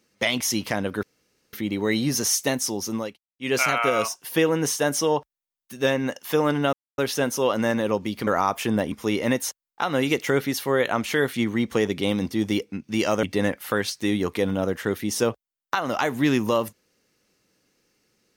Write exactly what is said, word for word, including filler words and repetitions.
Banksy kind of graffiti where he uses stencils and like you just have oh. to fill in the stencil, then fill in another stencil, and then it'll be your option that you complete. And it's, I don't know, you get trophies for it. I'm sure if you replay the game and do the the other you didn't first do, you'll get another trophy. So I don't know. I really love